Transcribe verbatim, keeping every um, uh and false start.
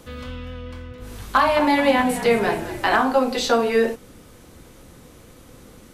I am Marianne Stearman and I'm going to show you